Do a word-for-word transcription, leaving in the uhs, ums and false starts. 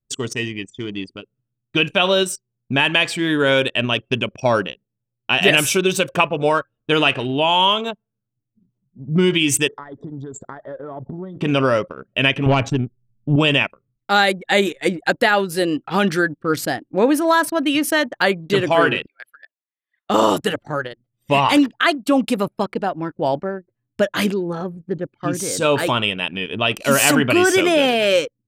Scorsese gets two of these, but Goodfellas, Mad Max Fury Road, and like The Departed. I, yes. And I'm sure there's a couple more. They're like long movies that I can just, I, I'll blink and they're over, and I can watch them whenever. I, I, I, a thousand, hundred percent. What was the last one that you said? I did Departed. Agree with you. I forget. Oh, The Departed. Fuck. And I don't give a fuck about Mark Wahlberg, but I love The Departed. He's so I, funny in that movie. Like, or he's everybody's so good, so good in it.